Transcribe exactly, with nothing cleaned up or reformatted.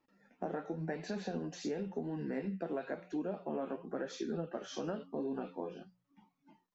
La recompensa s'anuncien comunament per la captura o la recuperació d'una persona o d'una cosa.